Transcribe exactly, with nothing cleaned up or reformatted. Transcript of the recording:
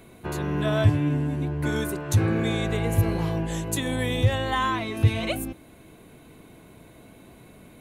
Tonight, 'cause it took me this long to realize